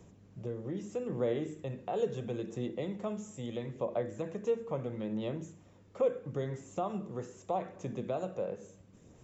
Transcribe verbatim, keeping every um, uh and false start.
The recent raise in eligibility income ceiling for executive condominiums could bring some respite to developers.